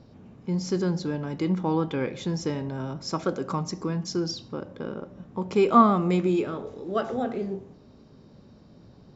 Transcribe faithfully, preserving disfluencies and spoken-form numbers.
incidents when I didn't follow directions and uh, suffered the consequences but uh, okay uh maybe uh what what in